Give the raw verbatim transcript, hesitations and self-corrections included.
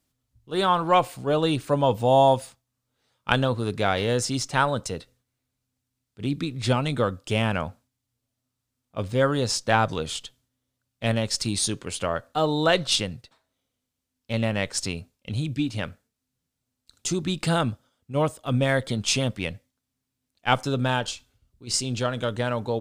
Leon Ruff, really? From Evolve? I know who the guy is. He's talented. But he beat Johnny Gargano, a very established N X T superstar, a legend in N X T. And he beat him to become North American champion. After the match, we seen Johnny Gargano go